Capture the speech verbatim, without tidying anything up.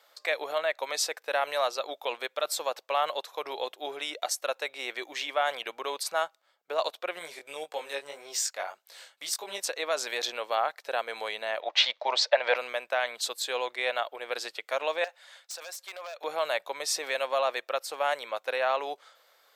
uhelné komise, která měla za úkol vypracovat plán odchodu od uhlí a strategii využívání do budoucna, byla od prvních dnů poměrně nízká. Výzkumnice Iva Zvěřinová, která mimo jiné učí kurz environmentální sociologie na Univerzitě Karlově, se ve stínové uhelné komisi věnovala vypracování materiálů,